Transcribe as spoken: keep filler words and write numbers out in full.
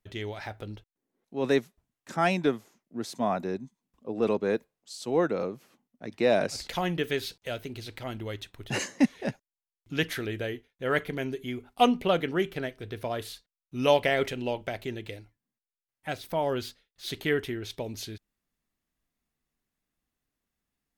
idea what happened. Well, they've kind of responded a little bit, sort of, I guess. Kind of is, I think, is a kind way to put it. Literally, they, they recommend that you unplug and reconnect the device, log out and log back in again. As far as security responses,